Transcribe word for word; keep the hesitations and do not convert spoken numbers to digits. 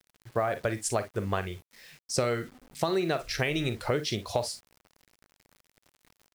right? But it's like the money. So funnily enough, training and coaching costs